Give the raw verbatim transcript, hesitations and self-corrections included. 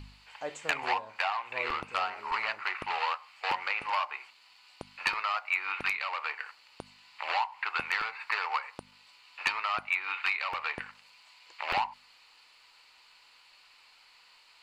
I turned and walk down to your assigned re-entry floor or main lobby. Do not use the elevator. Walk to the nearest stairway. Do not use the elevator. Walk.